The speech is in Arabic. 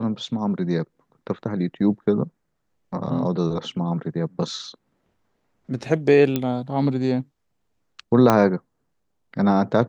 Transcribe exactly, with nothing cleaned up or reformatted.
انا بسمع عمرو دياب. كنت افتح اليوتيوب كده، مم. اقعد اسمع عمرو دياب بس. بتحب ايه ل- لعمرو دياب؟ كل حاجه. انا انت عارف